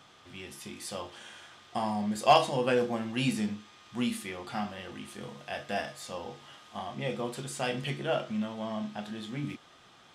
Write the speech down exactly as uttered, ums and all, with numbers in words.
V S T. So um, it's also available in Reason refill, combinator refill at that. So um, yeah, go to the site and pick it up, you know, um, after this review.